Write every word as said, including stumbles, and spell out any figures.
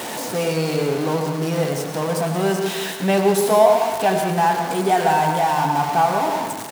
de los líderes y todo eso. Entonces me gustó que al final ella la haya matado